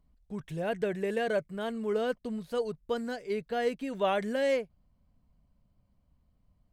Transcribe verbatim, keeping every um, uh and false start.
कुठल्या दडलेल्या रत्नांमुळं तुमचं उत्पन्न एकाएकी वाढलंय?